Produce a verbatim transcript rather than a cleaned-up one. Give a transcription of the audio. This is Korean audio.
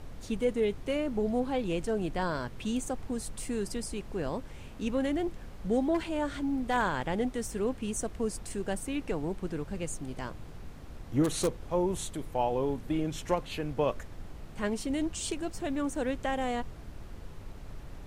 기대될 때 뭐뭐 할 예정이다, be supposed to 쓸 수 있고요. 이번에는 뭐뭐 해야 한다 라는 뜻으로 be supposed to가 쓰일 경우 보도록 하겠습니다. You're supposed to follow the instruction book. 당신은 취급 설명서를 따라야